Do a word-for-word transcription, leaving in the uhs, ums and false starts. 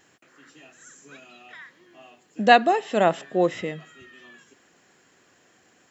добавь раф кофе